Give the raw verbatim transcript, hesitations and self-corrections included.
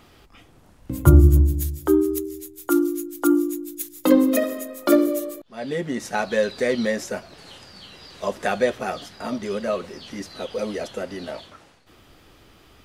My name is Abel Tay Mensah of Tabe Farms. I'm the owner of the, this park where we are studying now.